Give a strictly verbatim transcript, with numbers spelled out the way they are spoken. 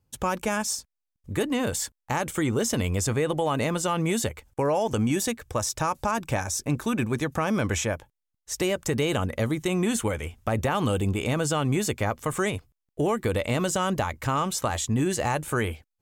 podcasts? Good news. Ad-free listening is available on Amazon Music for all the music plus top podcasts included with your Prime membership. Stay up to date on everything newsworthy by downloading the Amazon Music app for free or go to amazon.com slash news ad free.